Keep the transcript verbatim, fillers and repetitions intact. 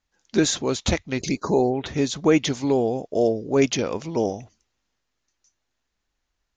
This was technically called his "wage of law" or "wager of law".